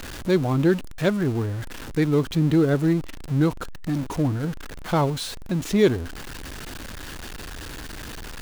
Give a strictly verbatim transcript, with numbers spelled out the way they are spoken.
They wandered everywhere. They looked into every nook and corner, house and theatre.